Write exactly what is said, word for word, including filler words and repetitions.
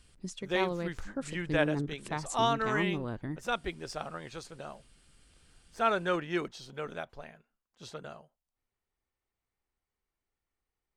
Mister Galloway perfectly viewed that as being dishonoring. It's not being dishonoring. It's just a no. It's not a no to you. It's just a no to that plan. Just a no.